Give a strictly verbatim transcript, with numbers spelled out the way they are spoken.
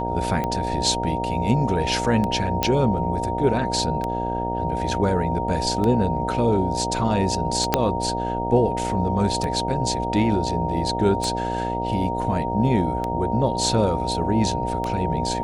The fact of his speaking English, French and German with a good accent, and of his wearing the best linen, clothes, ties and studs bought from the most expensive dealers in these goods, he quite knew would not serve as a reason for claiming